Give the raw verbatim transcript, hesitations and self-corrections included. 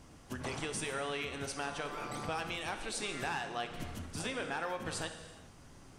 ridiculously early in this matchup. But I mean, after seeing that, like, doesn't even matter what percent